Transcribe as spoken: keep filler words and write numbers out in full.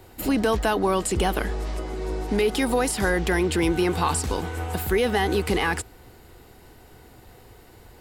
We built that world together. Make your voice heard during Dream the Impossible, a free event you can access.